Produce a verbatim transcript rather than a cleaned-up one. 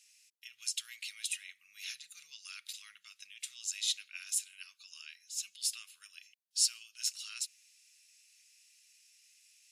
It was during chemistry when we had to go to a lab to learn about the neutralization of acid and alkali. Simple stuff, really. So this class...